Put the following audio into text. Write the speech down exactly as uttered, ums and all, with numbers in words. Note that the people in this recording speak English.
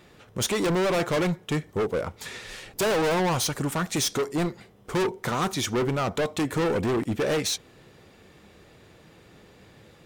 Måske jeg møder dig i Kolding, det håber jeg. Derudover så kan du faktisk gå ind på gratiswebinar punktum d k, og det er jo I B A's